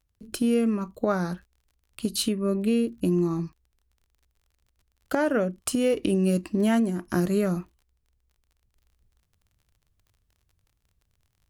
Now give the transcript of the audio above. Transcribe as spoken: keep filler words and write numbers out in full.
tye makwar kicibogi i ngom. Karot tye i nget nyanya aryo.